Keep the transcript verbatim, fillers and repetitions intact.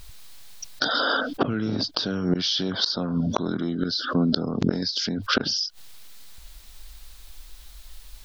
Polyester received some good reviews from the mainstream press.